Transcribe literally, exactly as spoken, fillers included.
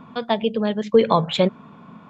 ताकि तुम्हारे पास कोई ऑप्शन